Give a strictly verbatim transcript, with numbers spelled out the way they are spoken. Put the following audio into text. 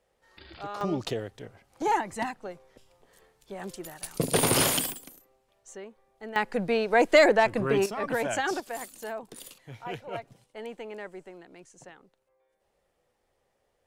The um, cool character. Yeah, exactly. Yeah, empty that out. See? And that could be, right there, that could be a great sound effect. So I collect anything and everything that makes a sound.